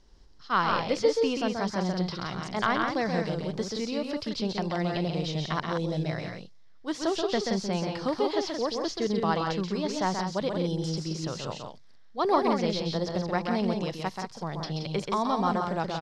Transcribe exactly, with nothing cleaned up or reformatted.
Hi, this is These Unprecedented Times, and I'm Claire Hogan with the Studio for Teaching and Learning Innovation at William and Mary. With social distancing, COVID has forced the student body to reassess what it means to be social. One organization that has been reckoning with the effects of quarantine is Alma Mater Productions